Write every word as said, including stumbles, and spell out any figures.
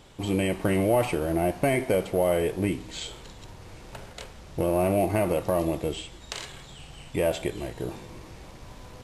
It's a neoprene washer, and I think that's why it leaks. Well, I won't have that problem with this gasket maker.